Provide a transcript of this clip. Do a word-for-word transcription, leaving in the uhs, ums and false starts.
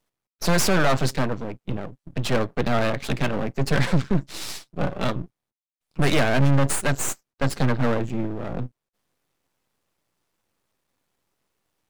So it started off as kind of like, you know, a joke, but now I actually kind of like the term. but, um, but yeah, I mean, that's, that's, that's kind of how I view, uh,